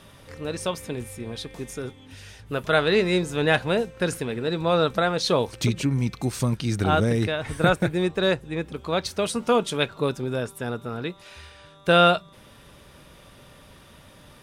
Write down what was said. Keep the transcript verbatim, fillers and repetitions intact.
нали, собственици си имаше, които са направили, ние им звъняхме, търсиме ги, нали, може да направим шоу. Чичо, Митко, Фънки, здравей! А, така, здрасти, Димитре, Димитър Ковачев, точно този човек, който ми даде сцената, нали. Та...